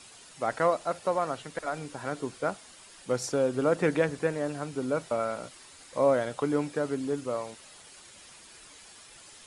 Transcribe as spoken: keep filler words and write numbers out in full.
بعد كده وقفت طبعا عشان كان عندي امتحانات وبتاع. بس دلوقتي رجعت تاني يعني الحمد لله. ف اه يعني كل يوم كده بالليل بقى